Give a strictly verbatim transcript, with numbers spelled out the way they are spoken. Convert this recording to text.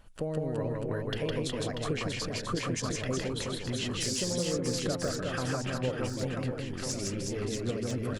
Foreign world where tables were like cushions, cushions like tables, similarly discovered how much what we think is really different.